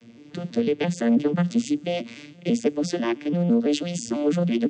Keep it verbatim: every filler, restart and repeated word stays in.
Toutes les personnes qui ont participé, et c'est pour cela que nous nous réjouissons aujourd'hui de